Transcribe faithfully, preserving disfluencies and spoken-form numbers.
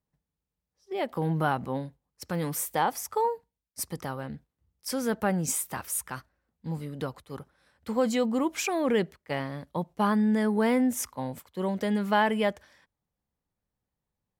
Z jaką babą? Z panią Stawską? Spytałem. Co za pani Stawska? Mówił doktór. Tu chodzi o grubszą rybkę, o pannę Łęcką, w którą ten wariat...